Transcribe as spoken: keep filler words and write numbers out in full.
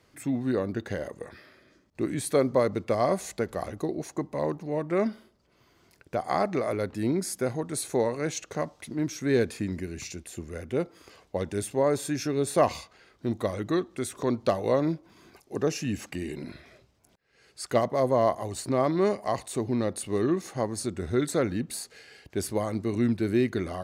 zu wie an der Kerbe. Da ist dann bei Bedarf der Galge aufgebaut worden. Der Adel allerdings, der hat das Vorrecht gehabt, mit dem Schwert hingerichtet zu werden, weil das war eine sichere Sache. Mit dem Galge, das konnte dauern oder schief gehen. Es gab aber eine Ausnahme. achtzehnhundertzwölf haben sie den Hölzerlips, das war ein berühmter Wegelager,